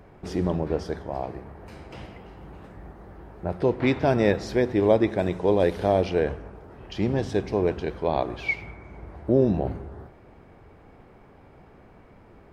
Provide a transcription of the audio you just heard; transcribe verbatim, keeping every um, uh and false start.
Imamo da se hvalimo. Na to pitanje sveti vladika Nikolaj kaže: čime se, čoveče, hvališ? Umom.